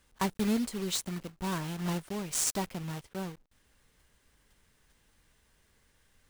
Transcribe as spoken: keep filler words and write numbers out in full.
I've been in to wish them goodbye, and my voice stuck in my throat.